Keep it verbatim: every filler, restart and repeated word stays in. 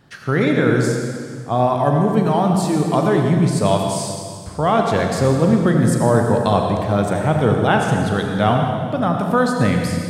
creators uh, are moving on to other Ubisoft's projects. So let me bring this article up because I have their last names written down, but not the first names.